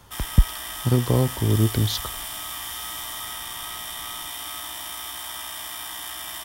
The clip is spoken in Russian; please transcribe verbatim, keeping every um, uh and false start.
рыбалка урюпинск.